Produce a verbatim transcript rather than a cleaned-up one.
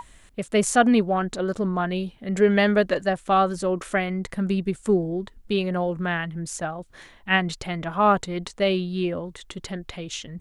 If they suddenly want a little money and remember that their father's old friend can be befooled, being an old man himself, and tender-hearted, they yield to temptation.